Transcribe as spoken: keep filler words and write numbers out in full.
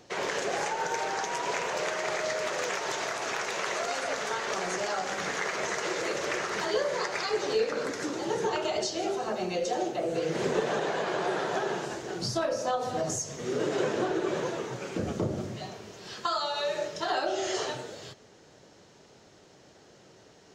I love that, thank you. I love that I get a cheer for having a jelly baby. I'm so selfless. Hello. Hello.